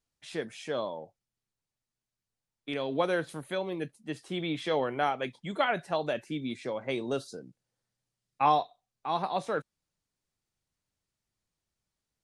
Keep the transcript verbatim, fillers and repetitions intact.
flagship show, you know, whether it's for filming the, this T V show or not, like, you got to tell that T V show, hey, listen, I'll, I'll, I'll start